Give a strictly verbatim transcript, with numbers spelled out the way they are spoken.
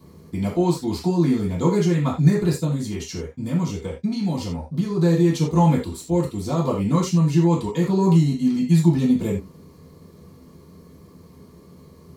I na poslu, u školi ili na događajima neprestano izvješćuje. Ne možete, mi možemo. Bilo da je riječ o prometu, sportu, zabavi, noćnom životu, ekologiji ili izgubljeni predmetima.